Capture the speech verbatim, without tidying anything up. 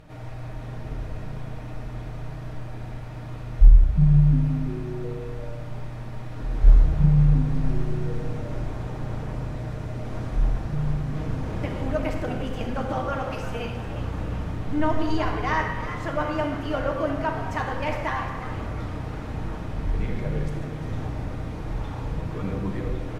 Te juro que estoy diciendo todo lo que sé. No vi hablar, solo había un tío loco encapuchado, ya está. Tiene que haber estado. ¿Cuándo murió?